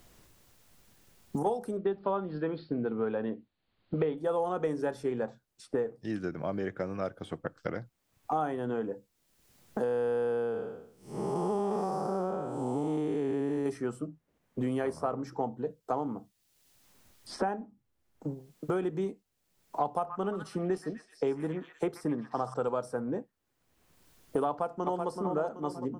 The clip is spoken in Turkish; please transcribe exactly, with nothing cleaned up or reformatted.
Walking Dead falan izlemişsindir böyle hani. Belki ya da ona benzer şeyler. İşte İzledim. Amerika'nın Arka Sokakları. aynen öyle. Ee, yaşıyorsun. Dünyayı Tamam. sarmış komple. Tamam mı? Sen böyle bir apartmanın içindesin. Evlerin hepsinin anahtarı var sende. Ya da apartman olmasın da nasıl diyeyim?